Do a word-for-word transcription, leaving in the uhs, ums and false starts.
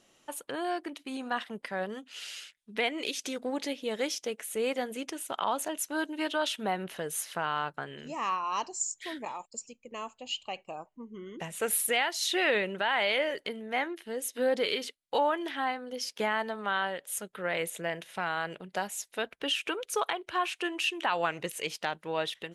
das irgendwie machen können. Wenn ich die Route hier richtig sehe, dann sieht es so aus, als würden wir durch Memphis fahren. Ja, das tun wir auch. Das liegt genau auf der Strecke. Mhm. Das ist sehr schön, weil in Memphis würde ich unheimlich gerne mal zu Graceland fahren. Und das wird bestimmt so ein paar Stündchen dauern, bis ich da durch bin.